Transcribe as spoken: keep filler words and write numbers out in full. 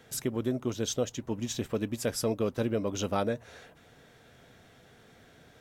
Wszystkie budynki użyteczności publicznej w Podebicach są geotermią ogrzewane.